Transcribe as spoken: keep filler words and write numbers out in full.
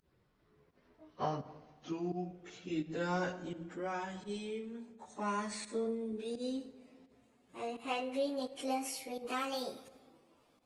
Abdulkader Ibrahim, Kwasun B, and Henry Nicholas Rinaldi.